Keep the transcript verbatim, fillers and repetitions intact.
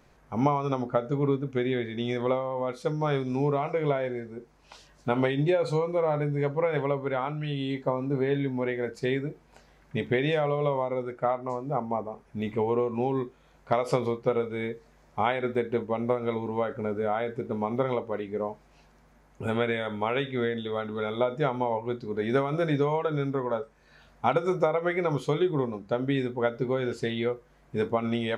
அம்மா வந்து நம்ம கற்றுக் கொடுத்து பெரிய விஷயம். நீங்கள் இவ்வளோ வருஷமாக நூறு ஆண்டுகள் ஆயிருக்குது. நம்ம இந்தியா சுதந்திரம் அடைந்ததுக்கப்புறம் இவ்வளோ பெரிய ஆன்மீக இயக்கம் வந்து வேள்வி முறைகளை செய்து நீ பெரிய அளவில் வர்றதுக்கு காரணம் வந்து அம்மா தான். இன்றைக்கி ஒரு ஒரு நூல் கலசம் சுற்றுறது, ஆயிரத்தெட்டு பண்டங்கள் உருவாக்குனது, ஆயிரத்தெட்டு மந்திரங்களை படிக்கிறோம். அதே மாதிரி மழைக்கு வேண்டி வேண்டி எல்லாத்தையும் அம்மா வகுத்து கொடுத்தோம். இதை வந்து இதோடு நின்றக்கூடாது. அடுத்த தலைமைக்கு நம்ம சொல்லிக் கொடுக்கணும். தம்பி இது கற்றுக்கோ, இதை செய்யோ, இதை பண்ணீங்க.